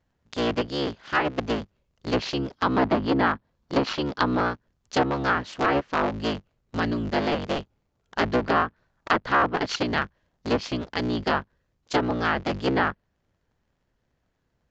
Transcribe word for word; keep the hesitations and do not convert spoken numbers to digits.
ꯀꯦꯗꯒꯤ ꯍꯥꯏꯕꯗꯤ ꯂꯤꯁꯤꯡ ꯑꯃꯗꯒꯤꯅ ꯂꯤꯁꯤꯡ ꯑꯃ ꯆꯃꯉꯥ ꯁ꯭ꯋꯥꯏ ꯐꯥꯎꯒꯤ ꯃꯅꯨꯡꯗ ꯂꯩꯔꯦ, ꯑꯗꯨꯒ ꯑꯊꯥꯕ ꯑꯁꯤꯅ ꯂꯤꯁꯤꯡ ꯑꯅꯤꯒ ꯆꯃꯉꯥꯗꯒꯤꯅ